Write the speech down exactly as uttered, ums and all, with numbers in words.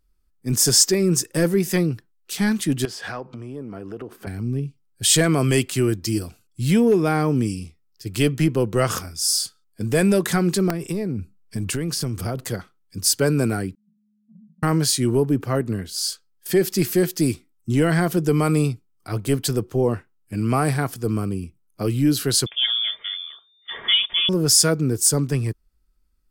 and sustains everything. Can't you just help me and my little family? Hashem, I'll make you a deal. You allow me to give people brachas, and then they'll come to my inn and drink some vodka and spend the night. I promise you we'll be partners. fifty-fifty. Your half of the money I'll give to the poor, and my half of the money I'll use for support. All of a sudden, it's something hit.